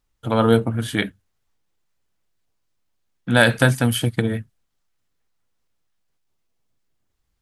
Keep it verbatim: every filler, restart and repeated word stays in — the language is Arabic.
الغربية يكون خير شيء. لا التالتة مش فاكر ايه.